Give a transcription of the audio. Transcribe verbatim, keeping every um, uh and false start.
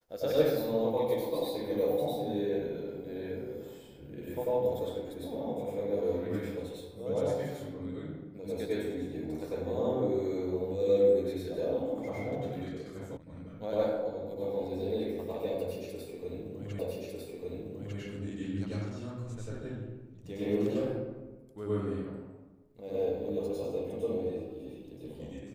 Ah, c'est vrai que c'est mon encore quelque part, c'est que la France est, est, est forte dans presque tous les sports. Enfin, je regarde le juge sportif. Ouais, ouais, c'est quelque chose qu'on évolue. Le basket, tu dis très bien, le handball, et cetera. Franchement, on est très fort quand même. Ouais, ouais, pendant des années, avec Farka, Tati, je sais pas si tu le connais. Tati, je sais pas si tu le connais. Oui, je connais. Et les gardiens, comment ça s'appelle? Thierry Olivier. Ouais, ouais, ouais. Ouais, ça s'appelle comme ça, mais il était